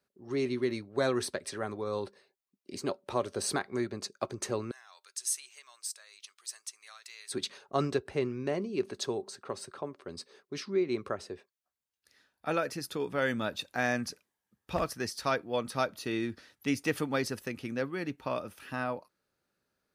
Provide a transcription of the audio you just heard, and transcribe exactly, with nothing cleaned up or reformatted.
really, really well respected around the world. He's not part of the smack movement up until now, but to see him on stage and presenting the ideas which underpin many of the talks across the conference was really impressive. I liked his talk very much, and part of this type one, type two, these different ways of thinking, they're really part of how